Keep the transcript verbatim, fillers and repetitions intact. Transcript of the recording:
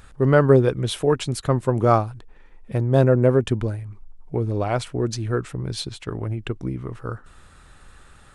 Remember that misfortunes come from God, and men are never to blame," were the last words he heard from his sister when he took leave of her.